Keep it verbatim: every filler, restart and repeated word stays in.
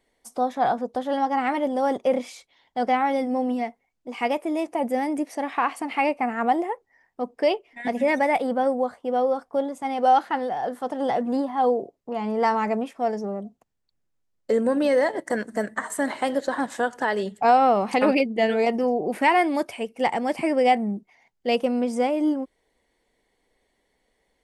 خمستاشر أو ستاشر لمّا كان عامل اللي هو القرش، لمّا كان عامل الموميا، الحاجات اللي هي بتاعة زمان دي بصراحة أحسن حاجة كان عملها، أوكي، بعد كده بدأ يبوّخ، يبوّخ كل سنة يبوّخ عن ال الفترة اللي قبليها و ويعني لأ ما عجبنيش خالص بجد. الموميا ده كان كان احسن حاجه بصراحه أنا اتفرجت عليه. آه، حلو جدًا بجد و وفعلًا مضحك، لأ مضحك بجد، لكن مش زي الم